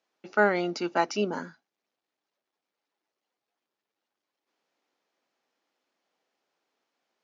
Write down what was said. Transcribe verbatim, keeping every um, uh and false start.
referring to Fatima.